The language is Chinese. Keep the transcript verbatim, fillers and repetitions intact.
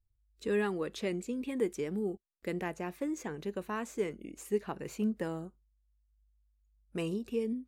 就让我趁今天的节目跟大家分享这个发现与思考的心得。每一天